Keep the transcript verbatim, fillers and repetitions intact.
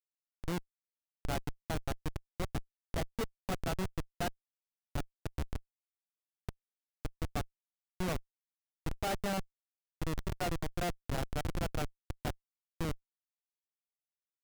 España